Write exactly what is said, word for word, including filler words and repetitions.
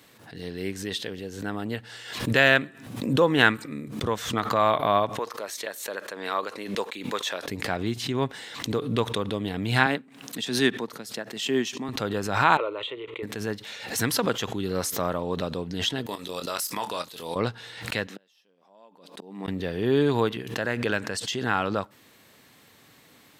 vagy légzésre, ugye ez nem annyira. De Domján profnak a, a podcastját szeretem én hallgatni, Doki, bocsánat, inkább így hívom, Do, doktor Domján Mihály, és az ő podcastját, és ő is mondta, hogy ez a háladás egyébként, ez, egy, ez nem szabad csak úgy az asztalra odadobni, és ne gondold azt magadról, kedves hallgató, mondja ő, hogy te reggelent ezt csinálod,